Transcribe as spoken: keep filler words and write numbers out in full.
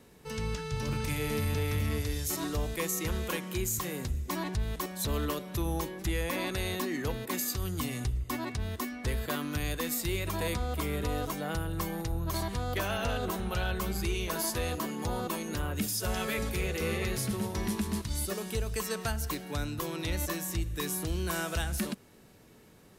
Porque eres lo que siempre quise, solo tú tienes lo que soñé. Déjame decirte que eres la luz que alumbra los días en un mundo y nadie sabe que eres tú. Solo quiero que sepas que cuando necesites un abrazo